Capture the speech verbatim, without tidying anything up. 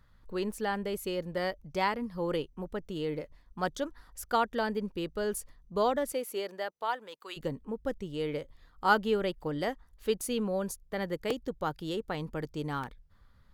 குயின்ஸ்லாந்தை சேர்ந்த டேரன் ஹோரே, முப்பத்தி ஏழு, மற்றும் ஸ்காட்லாந்தின் பீபிள்ஸ், பார்டர்ஸை சேர்ந்த பால் மெக்குய்கன், முப்பத்தி ஏழு, ஆகியோரைக் கொல்ல ஃபிட்ஸிமோன்ஸ் தனது கைத்துப்பாக்கியைப் பயன்படுத்தினார்.